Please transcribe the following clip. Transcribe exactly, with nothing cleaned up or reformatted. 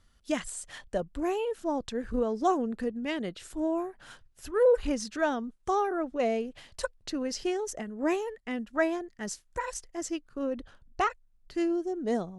Yes, the brave Walter, who alone could manage four, threw his drum far away, took to his heels, and ran and ran as fast as he could back to the mill.